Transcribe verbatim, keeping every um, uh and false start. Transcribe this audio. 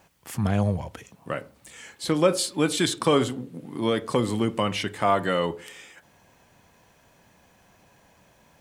for my own well-being. Right. So let's let's just close like close the loop on Chicago.